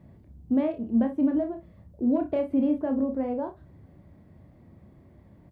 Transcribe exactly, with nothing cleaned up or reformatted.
मैं बस मतलब वो टेस्ट सीरीज का ग्रुप रहेगा।